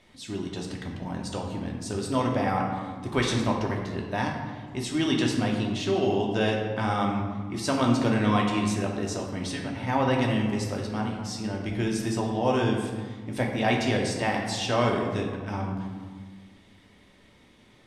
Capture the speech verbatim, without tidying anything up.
It's really just a compliance document. So it's not about, the question's not directed at that. It's really just making sure that um, if someone's got an idea to set up their self-managed super fund, how are they going to invest those monies? You know, because there's a lot of, in fact, the A T O stats show that um,